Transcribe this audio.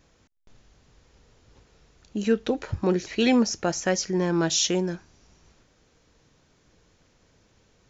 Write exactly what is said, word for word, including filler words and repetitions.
ютуб мультфильм спасательная машина